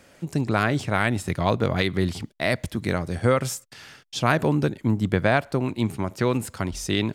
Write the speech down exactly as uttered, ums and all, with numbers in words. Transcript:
unten gleich rein, ist egal bei welchem App du gerade hörst. Schreib unten in die Bewertungen Informationen, das kann ich sehen,